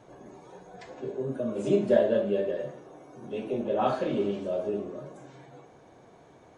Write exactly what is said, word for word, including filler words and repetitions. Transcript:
कि उनका मजीद जायजा लिया जाए, लेकिन बिलाखिर यही नाज़िल हुआ